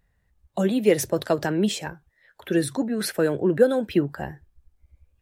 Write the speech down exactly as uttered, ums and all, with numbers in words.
Oliwier spotkał tam misia, który zgubił swoją ulubioną piłkę.